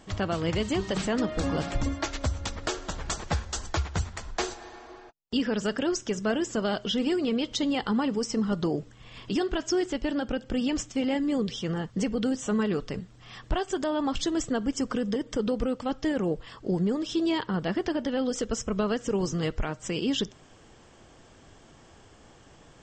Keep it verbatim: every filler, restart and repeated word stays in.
Телеведе Тетяна Пуклат. Ігор Закрыўскі з Барысава жыве ў Нямецчыне амаль восем гадоў. Ён працуе цяпер на прадпрыемстве ля Мюнхена, дзе будуюць самалёты. Праца дала магчымасць набыць у крэдыт добрую кватэру ў Мюнхене, а да гэтага давялося паспрабаваць розныя працы і жыць.